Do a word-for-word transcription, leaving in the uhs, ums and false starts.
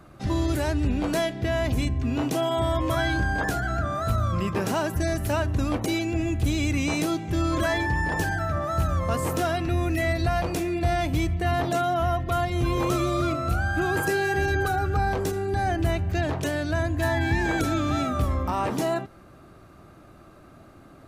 පුරන්නට හිත්බෝමයි නිදහස සතුටින් කිරි උතුරයි අස්වනු නෙලන්න හිතලෝබයි රුසිරි මමන්න නැකත ළඟයි ආල